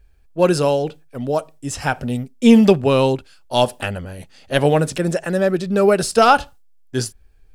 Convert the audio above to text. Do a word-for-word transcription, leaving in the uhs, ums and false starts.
what is old, and what is happening in the world of anime. Ever wanted to get into anime but didn't know where to start? This